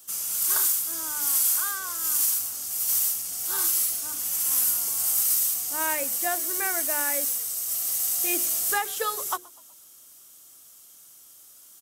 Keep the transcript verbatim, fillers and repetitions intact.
Alright, just remember guys, stay special.